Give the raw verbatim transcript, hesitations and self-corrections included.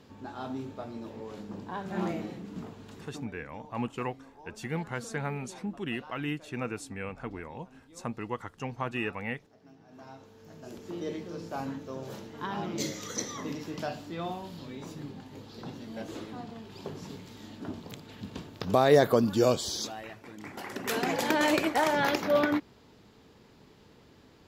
na aming Panginoon. 아멘. 탓인데요. 아무쪼록 지금 발생한 산불이 빨리 진화됐으면 하고요. 산불과 각종 화재 예방에 Espiritu Santo. Amen. Felicitación. Vaya con Dios. Vaya con Dios. Vaya con